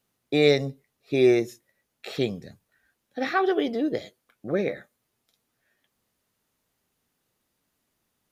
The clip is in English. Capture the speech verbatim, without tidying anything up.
in his kingdom. But how do we do that? Where?